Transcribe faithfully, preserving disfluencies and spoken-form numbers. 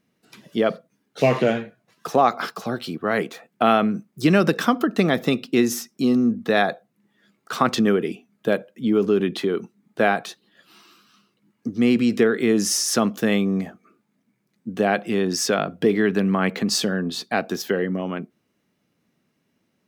Yep. Clarkey. Clark, Clarkey, right. Um, you know, the comfort thing, I think, is in that continuity that you alluded to, that maybe there is something that is uh, bigger than my concerns at this very moment.